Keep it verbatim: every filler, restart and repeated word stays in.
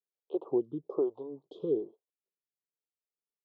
it would be prudent too.